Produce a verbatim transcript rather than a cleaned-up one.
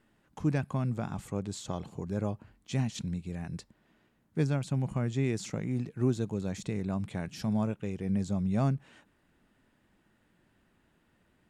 کودکان و افراد سالخورده را جشن می‌گیرند. وزارت امور خارجه اسرائیل روز گذشته اعلام کرد شمار غیر نظامیان